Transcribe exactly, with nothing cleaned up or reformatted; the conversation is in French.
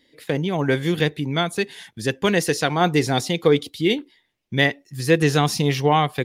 Fanny, on l'a vu rapidement, tu sais, vous n'êtes pas nécessairement des anciens coéquipiers, mais vous êtes des anciens joueurs. Fait